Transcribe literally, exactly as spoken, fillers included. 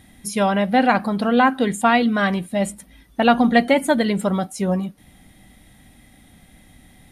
verrà controllato il file manifest per la completezza delle informazioni.